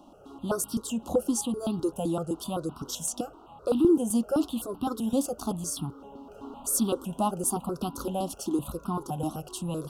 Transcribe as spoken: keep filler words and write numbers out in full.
L'Institut professionnel de tailleurs de pierre de Pučišća est l'une des écoles qui font perdurer cette tradition. Si la plupart des cinquante-quatre élèves qui le fréquentent à l'heure actuelle